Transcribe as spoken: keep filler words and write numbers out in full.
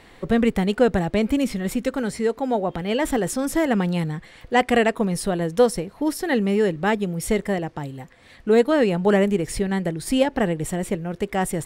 Open británico de parapente inició en el sitio conocido como Aguapanelas a las once de la mañana. La carrera comenzó a las doce, justo en el medio del valle, muy cerca de La Paila. Luego debían volar en dirección a Andalucía para regresar hacia el norte casi hasta